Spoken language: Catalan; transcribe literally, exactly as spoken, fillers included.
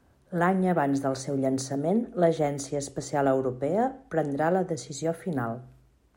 L'any abans del seu llançament, l'Agència Espacial Europea prendrà la decisió final.